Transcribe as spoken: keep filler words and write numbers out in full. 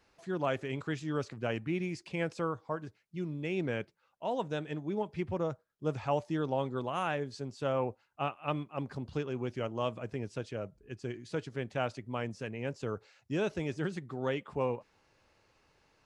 your life. It increases your risk of diabetes, cancer, heart, you name it, all of them. And we want people to live healthier, longer lives. And so uh, I'm, I'm completely with you. I love, I think it's such a, it's a, such a fantastic mindset answer. The other thing is there's a great quote